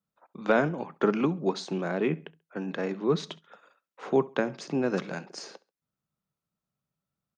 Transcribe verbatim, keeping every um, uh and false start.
Van Otterloo was married and divorced four times in Netherlands.